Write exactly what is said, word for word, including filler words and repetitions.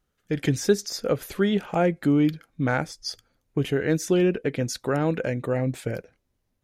It consists of three high-guyed masts which are insulated against ground and ground-fed.